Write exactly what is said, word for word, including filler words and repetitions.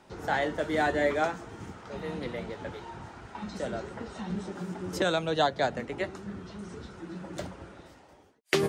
साहिल तभी आ जाएगा तो फिर मिलेंगे तभी। चलो चल हम लोग जाके आते हैं, ठीक है।